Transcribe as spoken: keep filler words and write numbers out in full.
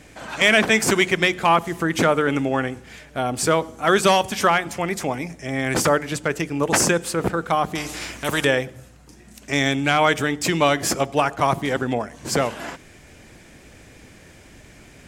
And I think so we could make coffee for each other in the morning. Um, so I resolved to try it in twenty twenty, and I started just by taking little sips of her coffee every day. And now I drink two mugs of black coffee every morning. So